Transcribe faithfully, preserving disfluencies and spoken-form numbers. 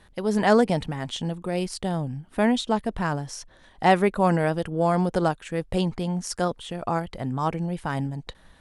It was an elegant mansion of grey stone, furnished like a palace, every corner of it warm with the luxury of painting, sculpture, art, and modern refinement.